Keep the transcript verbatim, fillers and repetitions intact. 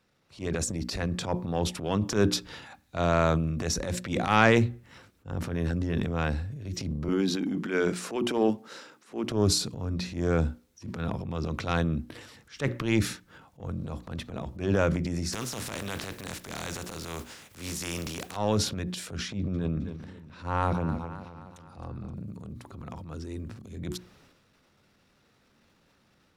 Hier, das sind die zehn Top Most Wanted ähm, des F B I. Ja, von denen haben die dann immer richtig böse, üble Foto, Fotos. Und hier sieht man auch immer so einen kleinen Steckbrief und noch manchmal auch Bilder, wie die sich sonst noch verändert hätten. F B I sagt also, wie sehen die aus mit verschiedenen Haaren. Ähm, und kann man auch immer sehen, hier gibt es